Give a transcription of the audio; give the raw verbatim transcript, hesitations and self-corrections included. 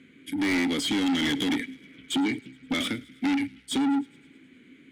de evasión aleatoria. Sube, baja, mira, sube.